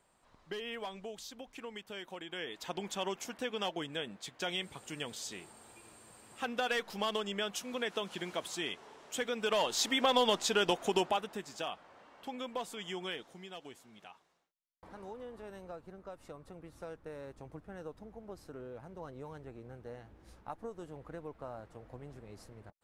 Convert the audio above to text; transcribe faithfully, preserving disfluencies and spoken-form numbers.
매일 왕복 십오 킬로미터의 거리를 자동차로 출퇴근하고 있는 직장인 박준영 씨. 한 달에 구만 원이면 충분했던 기름값이 최근 들어 십이만 원어치를 넣고도 빠듯해지자 통근버스 이용을 고민하고 있습니다. 한 오 년 전인가 기름값이 엄청 비쌀 때 좀 불편해도 통근버스를 한동안 이용한 적이 있는데 앞으로도 좀 그래볼까 좀 고민 중에 있습니다.